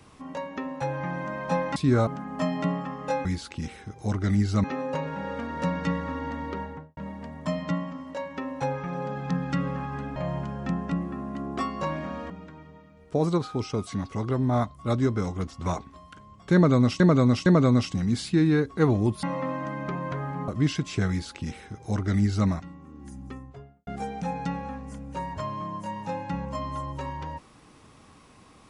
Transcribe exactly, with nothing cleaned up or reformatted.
organizam Pozdrav slušalcima programa Radio Beograd dva. Tema današnje, današnje, tema današnje emisije je evolucija višećelijskih organizama.